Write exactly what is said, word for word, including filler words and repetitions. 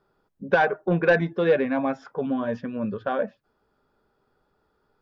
dar un granito de arena más como a ese mundo, ¿sabes?